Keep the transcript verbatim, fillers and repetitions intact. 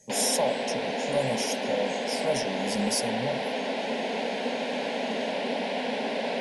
sought to replenish their treasuries in the same way.